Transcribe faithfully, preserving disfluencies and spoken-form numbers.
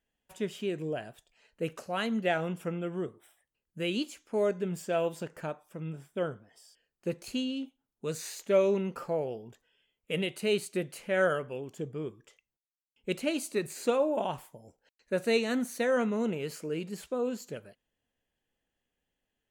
After she had left, they climbed down from the roof. They each poured themselves a cup from the thermos. The tea was stone cold, and it tasted terrible to boot. It tasted so awful that they unceremoniously disposed of it.